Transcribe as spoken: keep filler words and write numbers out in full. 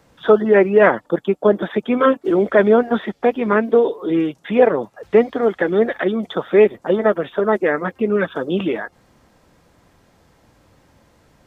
solidaridad, porque cuando se quema un camión no se está quemando eh, fierro. Dentro del camión hay un chofer, hay una persona que además tiene una familia.